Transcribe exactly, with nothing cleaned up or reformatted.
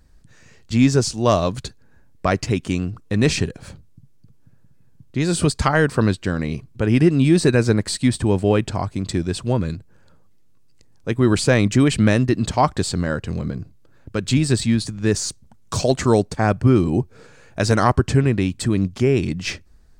Jesus loved by taking initiative. Jesus was tired from his journey, but he didn't use it as an excuse to avoid talking to this woman. Like we were saying, Jewish men didn't talk to Samaritan women, but Jesus used this cultural taboo as an opportunity to engage